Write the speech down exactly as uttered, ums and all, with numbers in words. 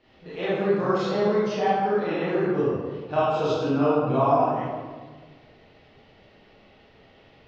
Every verse, every chapter, and every book helps us to know God